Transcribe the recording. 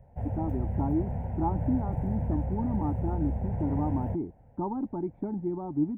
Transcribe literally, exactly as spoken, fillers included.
વ્યવસાયે ત્રાસી આંખની સંપૂર્ણ માત્રા નક્કી કરવા માટે કવર પરીક્ષણ જેવા વિવિધ